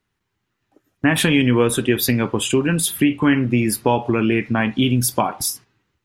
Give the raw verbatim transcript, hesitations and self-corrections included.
National University of Singapore students frequent these popular late-night eating spots.